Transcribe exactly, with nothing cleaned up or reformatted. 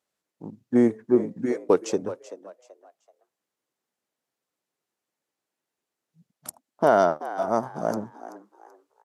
Büyük bir büyük bahçede. Ha, aynen.